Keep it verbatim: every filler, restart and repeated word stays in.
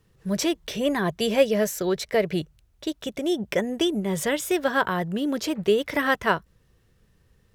मुझे घिन आती है यह सोच कर भी कि कितनी गंदी नज़र से वह आदमी मुझे देख रहा था।